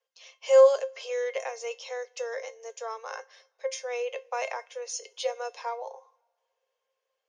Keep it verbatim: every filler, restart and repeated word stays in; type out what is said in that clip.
Hill appeared as a character in the drama, portrayed by actress Gemma Powell.